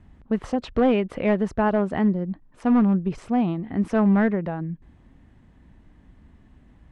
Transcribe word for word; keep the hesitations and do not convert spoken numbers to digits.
With such blades, ere this battle is ended, someone would be slain, and so murder done.